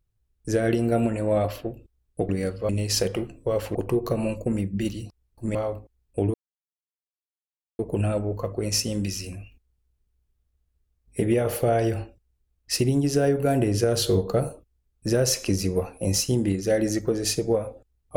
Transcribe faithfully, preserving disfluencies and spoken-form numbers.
zaalingamu ne waafu okulu yava n'esatu waafu okutuuka mu nkumi bbiri kumi awo olw'okunaabuuka kw'ensimbi zino. Ebyafaayo. Siringi za Uganda ezaasooka zaasikizibwa ensimbi ezaali zikozesebwa